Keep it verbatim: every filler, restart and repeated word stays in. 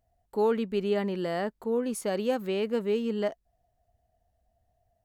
கோழி பிரியாணில கோழி சரியா வேகவே இல்ல.